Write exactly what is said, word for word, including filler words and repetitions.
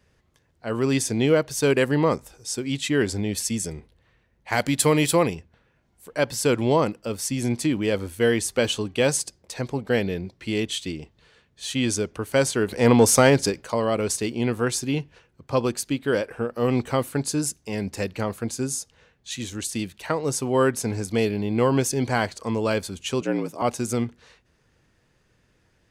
I release a new episode every month, so each year is a new season. Happy twenty twenty! For episode one of season two, we have a very special guest, Temple Grandin, P H D. She is a professor of animal science at Colorado State University, a public speaker at her own conferences and TED conferences. She's received countless awards and has made an enormous impact on the lives of children with autism.